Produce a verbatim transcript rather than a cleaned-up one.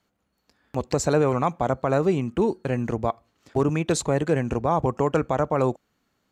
மொத்த செலவு எவ்வளோனா பரப்பளவு இன்ட்டு ரெண்டு ரூபா. ஒரு மீட்டர் ஸ்கொயருக்கு ரெண்டு ரூபா. அப்போ டோட்டல் பரப்பளவு